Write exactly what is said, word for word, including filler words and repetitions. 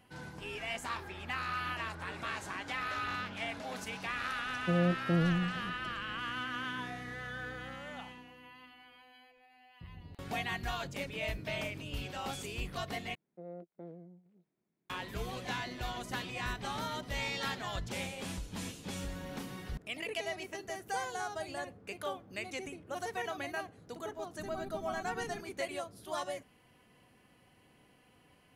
Y desafinar hasta el más allá en música. Buenas noches, bienvenidos, hijos del... Saludan los aliados de la noche. Enrique de Vicente sale a bailar, que con el Yeti lo hace fenomenal. Tu cuerpo se mueve como la nave del misterio, suave.